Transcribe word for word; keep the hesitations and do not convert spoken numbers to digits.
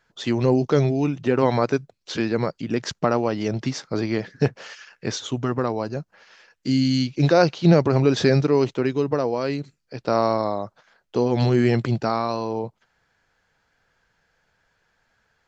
Si uno busca en Google, yerba mate se llama Ilex paraguayentis, así que es súper paraguaya. Y en cada esquina, por ejemplo, el centro histórico del Paraguay está todo muy bien pintado.